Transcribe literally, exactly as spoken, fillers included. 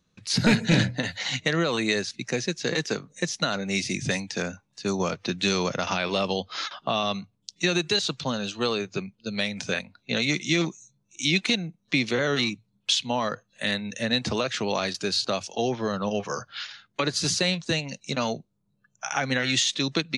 It really is, because it's a, it's a, it's not an easy thing to, to, uh, to do at a high level. Um, you know, the discipline is really the, the main thing. You know, you, you, you can be very smart and, and intellectualize this stuff over and over, but it's the same thing. You know, I mean, are you stupid